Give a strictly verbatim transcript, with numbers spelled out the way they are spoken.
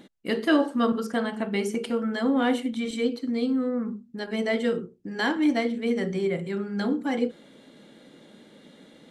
Eu tô com uma música na cabeça que eu não acho de jeito nenhum. Na verdade, eu, na verdade verdadeira, eu não parei